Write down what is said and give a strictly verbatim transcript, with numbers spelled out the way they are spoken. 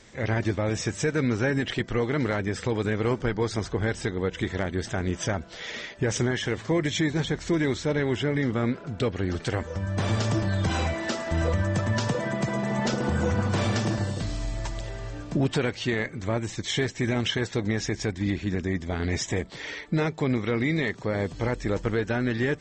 Radio dvadeset sedam, zajednički program Radio Slobodna Evropa i bosansko-hercegovačkih radiostanica. Ja sam Ešref Hodžić i iz našeg studija u Sarajevu želim vam dobro jutro. Utorak je dvadeset šesti dan šestog mjeseca dvije hiljade dvanaeste. Nakon vraline koja je pratila prve dane ljeta,